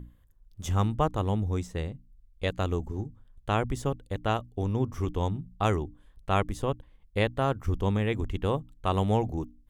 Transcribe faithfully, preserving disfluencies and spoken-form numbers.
ঝাম্পা তালম হৈছে এটা লঘু, তাৰ পিছত এটা অনুধ্ৰুতম আৰু তাৰ পিছত এটা ধ্ৰুতমেৰে গঠিত তালমৰ গোট।